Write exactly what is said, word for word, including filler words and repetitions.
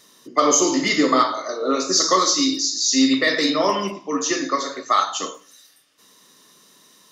parlo solo di video, ma la stessa cosa si, si ripete in ogni tipologia di cosa che faccio.